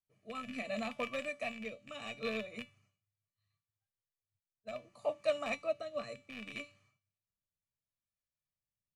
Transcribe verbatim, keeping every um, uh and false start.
วางแผนอนาคตไว้ด้วยกันเยอะมากเลยแล้วคบกันมาก็ตั้งหลายปี